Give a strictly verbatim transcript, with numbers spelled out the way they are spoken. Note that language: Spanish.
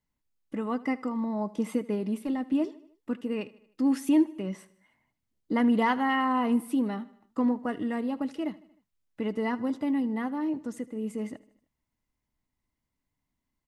provoca como que se te erice la piel porque te- tú sientes la mirada encima como cual- lo haría cualquiera, pero te das vuelta y no hay nada, entonces te dices,